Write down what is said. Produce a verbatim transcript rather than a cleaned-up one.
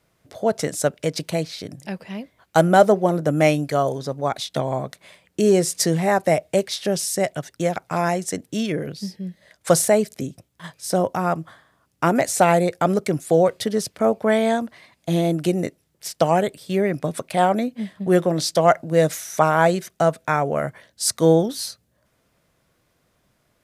Importance of education. Okay. Another one of the main goals of Watchdog is to have that extra set of ear, eyes and ears mm-hmm. for safety. So um, I'm excited. I'm looking forward to this program and getting it started here in Beaufort County. Mm-hmm. We're going to start with five of our schools.